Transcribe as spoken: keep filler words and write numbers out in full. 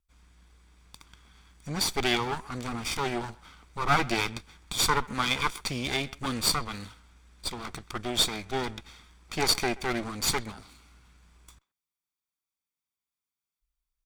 In this video, I'm going to show you what I did to set up my F T eight one seven so I could produce a good P S K thirty-one signal.